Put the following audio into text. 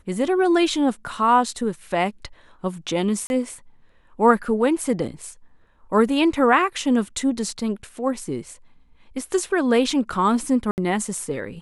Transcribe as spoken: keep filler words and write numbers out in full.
Is it a relation of cause to effect, of genesis, or a coincidence, or the interaction of two distinct forces? Is this relation constant or necessary?